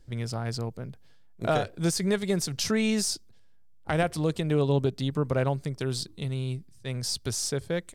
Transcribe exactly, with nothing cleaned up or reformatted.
having his eyes opened. Okay. Uh, the significance of trees, I'd have to look into a little bit deeper, but I don't think there's anything specific.